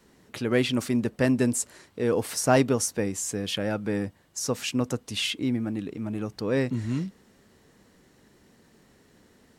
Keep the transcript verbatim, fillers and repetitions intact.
Declaration of Independence of Cyberspace, שהיה בסוף שנות ה-תשעים, אם אני, אם אני לא טועה. Mm-hmm.